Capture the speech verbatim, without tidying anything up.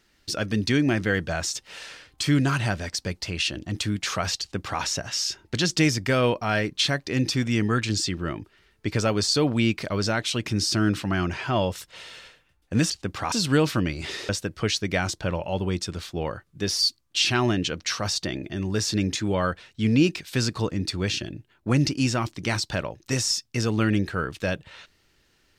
I've been doing my very best to not have expectation and to trust the process. But just days ago, I checked into the emergency room because I was so weak. I was actually concerned for my own health. And this, the process is real for me. That pushed the gas pedal all the way to the floor. This challenge of trusting and listening to our unique physical intuition, when to ease off the gas pedal. This is a learning curve that